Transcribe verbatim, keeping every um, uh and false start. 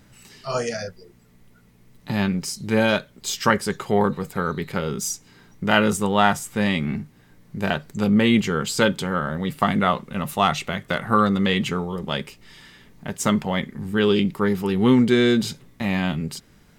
Oh, yeah, I believe. And that strikes a chord with her because that is the last thing that the Major said to her. And we find out in a flashback that her and the Major were, like, at some point really gravely wounded. And